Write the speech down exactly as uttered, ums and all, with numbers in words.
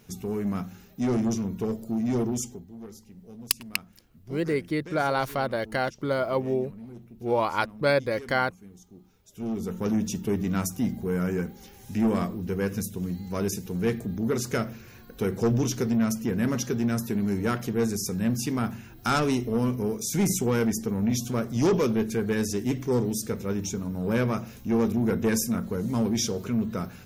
i o Južnom toku, i o rusko-bugarskim odnosima. Vidiki tla alafa deka tla ewo wo akpe deka struju zahvaljujući toj dinastiji koja je bila u devetnaestom i dvadesetom veku bugarska. To je Kolburška dinastija, Nemačka dinastija, oni imaju jake veze sa Nemcima, ali on, o, svi slojevi stanovništva i oba dve te veze, i proruska, tradicionalno leva, i ova druga desna koja je malo više okrenuta